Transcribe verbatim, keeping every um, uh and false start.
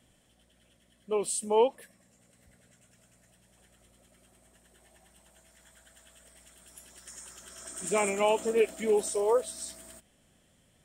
No smoke. He's on an alternate fuel source.